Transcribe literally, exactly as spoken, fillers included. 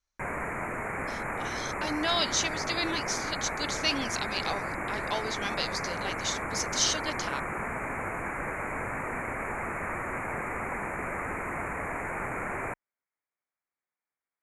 I know she was doing like such good things. I mean, oh, I always remember it was the, like the, was it the sugar tap?